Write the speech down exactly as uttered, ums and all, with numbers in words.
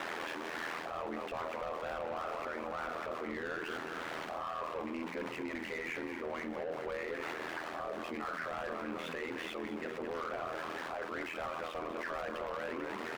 Uh, we've talked about that a lot during the last couple of years. Uh, but we need good communication going both ways uh, between our tribes and the states so we can get the word out. I've reached out to some of the tribes already.